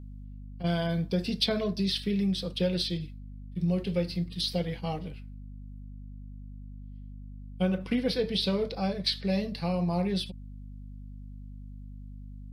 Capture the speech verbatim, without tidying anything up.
and that he channeled these feelings of jealousy to motivate him to study harder. In a previous episode, I explained how Marius